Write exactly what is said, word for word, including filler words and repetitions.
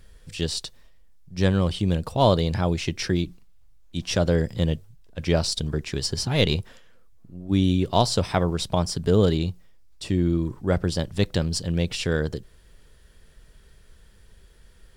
just general human equality and how we should treat each other in a, a just and virtuous society, we also have a responsibility to represent victims and make sure that